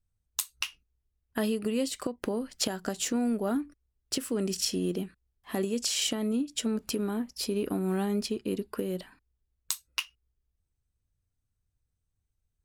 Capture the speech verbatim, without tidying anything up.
Ahaiguru y'ekikopo kya kacungwa kifundikiire hariyo ekishushani ky'omutima kiri omu rangi erikwera.